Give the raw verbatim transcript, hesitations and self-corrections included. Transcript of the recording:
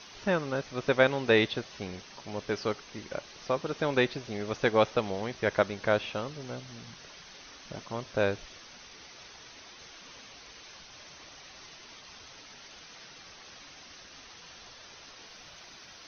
Sendo, né? Se você vai num date assim, com uma pessoa que só pra ser um datezinho e você gosta muito e acaba encaixando, né? Acontece.